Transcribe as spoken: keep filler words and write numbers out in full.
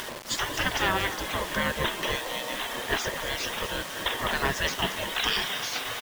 Sometimes I like to feel bad for getting in this equation for the organizational